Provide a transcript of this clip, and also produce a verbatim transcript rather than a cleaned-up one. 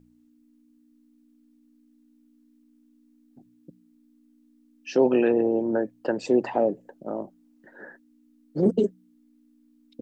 شغل م- تمشية حال اه